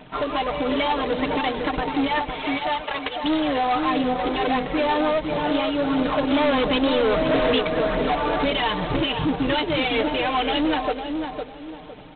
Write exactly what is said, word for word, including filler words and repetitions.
Junto a los jubilados del sector de discapacidad ya han remitido, hay un señor gaseado y hay un jubilado detenido. Mira, no es, digamos, no es una